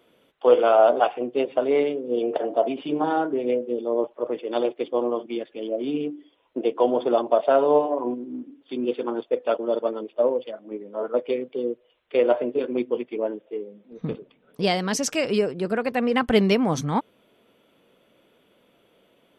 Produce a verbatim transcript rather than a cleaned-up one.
pues la, la gente sale encantadísima de, de los profesionales que son los guías que hay ahí, de cómo se lo han pasado, un fin de semana espectacular cuando han estado, o sea, muy bien. La verdad que, que, que la gente es muy positiva en este, en este sentido. Y además es que yo, yo creo que también aprendemos, ¿no?